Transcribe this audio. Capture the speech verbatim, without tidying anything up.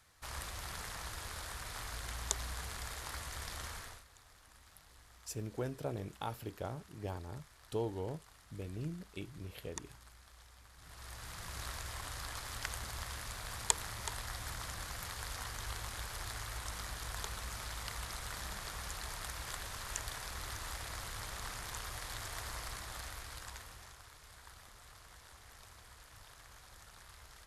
Se encuentran en África: Ghana, Togo, Benín y Nigeria.